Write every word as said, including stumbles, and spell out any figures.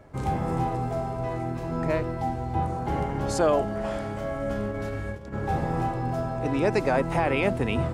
Okay? So, in the other guy, Pat Anthony,